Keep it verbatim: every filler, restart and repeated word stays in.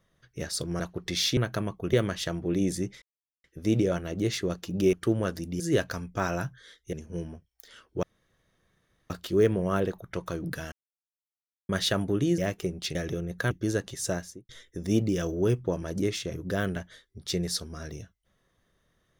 ya Somalia kutishia kama kulia mashambulizi dhidi ya wanajeshi wa kigeni tumwa dhidi ya Kampala yani humo, wakiwemo wale kutoka Uganda. Mashambulizi yake nchini yalionekana kulipiza kisasi dhidi ya uwepo wa majeshi ya Uganda nchini Somalia.